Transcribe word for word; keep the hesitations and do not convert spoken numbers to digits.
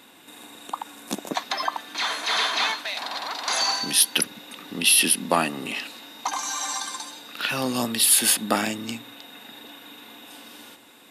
Мистер... Миссис Банни. Hello, миссис Банни.